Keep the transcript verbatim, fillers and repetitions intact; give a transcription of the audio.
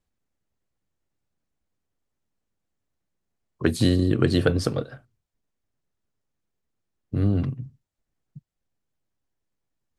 微积微积分什么的。嗯，